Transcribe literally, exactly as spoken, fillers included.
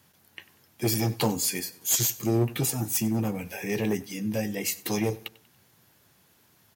Desde entonces, sus productos han sido una verdadera leyenda en la historia automotriz.